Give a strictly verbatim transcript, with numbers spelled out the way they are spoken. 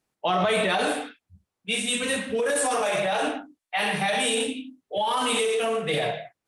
orbital. This represents porous orbital and having one electron there.